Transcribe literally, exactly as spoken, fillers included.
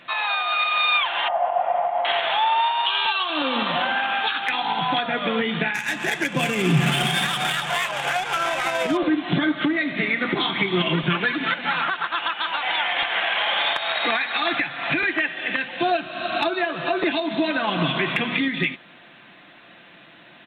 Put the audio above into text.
Fuck off, I don't believe that. That's everybody. You've been procreating in the parking lot or something. Right, Archer, who is the, the first? Only, only holds one arm up. It's confusing.